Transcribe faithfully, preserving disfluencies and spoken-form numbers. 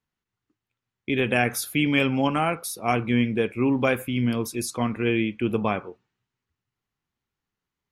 It attacks female monarchs, arguing that rule by females is contrary to the Bible.